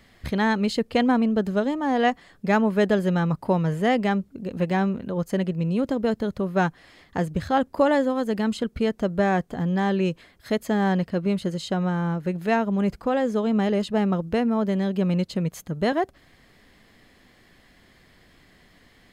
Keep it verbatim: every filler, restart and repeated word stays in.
מבחינה, מי שכן מאמין בדברים האלה, גם עובד על זה מהמקום הזה, גם, וגם רוצה נגיד מיניות הרבה יותר טובה. אז בכלל, כל האזור הזה, גם של פי הטבעת, אנלי, חץ הנקבים, שזה שם, וגבי ההרמונית, כל האזורים האלה, יש בהם הרבה מאוד אנרגיה מינית שמצטברת.